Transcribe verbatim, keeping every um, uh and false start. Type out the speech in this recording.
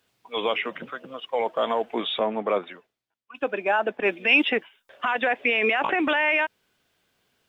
nos achou que foi que nos colocar na oposição no Brasil. Muito obrigada, presidente. Rádio F M Assembleia.